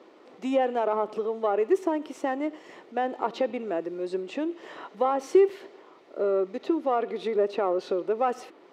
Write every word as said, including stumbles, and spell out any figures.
digər narahatlığım var idi. Sanki səni mən aça bilmədim özüm üçün. Vasif bütün var gücü ilə çalışırdı. Vasif